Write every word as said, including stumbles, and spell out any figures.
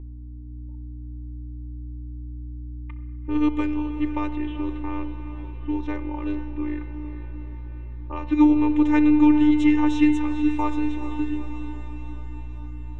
二二本哦，一八姐说她作战华人队啊，啊，这个我们不太能够理解她现场是发生什么事情。